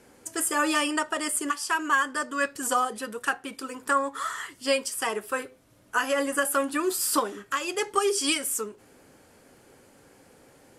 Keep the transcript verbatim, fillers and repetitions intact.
Especial e ainda apareci na chamada do episódio, do capítulo. Então, gente, sério, foi a realização de um sonho. Aí depois disso...